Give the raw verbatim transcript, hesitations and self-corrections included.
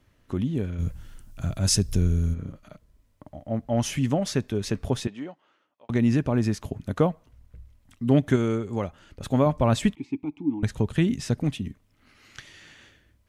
colis euh, à, à cette, euh, en, en suivant cette, cette procédure organisée par les escrocs. D'accord ? Donc euh, voilà, parce qu'on va voir par la suite que c'est pas tout dans l'escroquerie, ça continue.